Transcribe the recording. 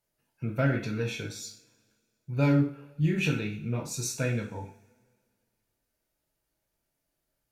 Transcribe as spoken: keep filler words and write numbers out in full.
and very delicious, though usually not sustainable.